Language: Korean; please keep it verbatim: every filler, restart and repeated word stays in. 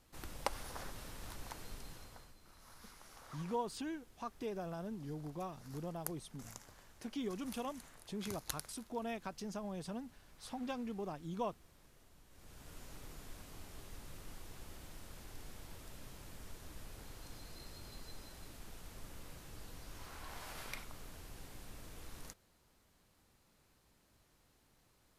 이것을 확대해달라는 요구가 늘어나고 있습니다. 특히 요즘처럼 증시가 박스권에 갇힌 상황에서는 성장주보다 이것,